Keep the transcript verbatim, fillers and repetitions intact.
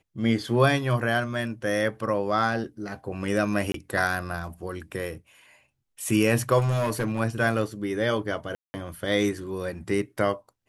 Mi sueño realmente es probar la comida mexicana, porque si es como se muestra en los videos que aparecen en Facebook, en TikTok.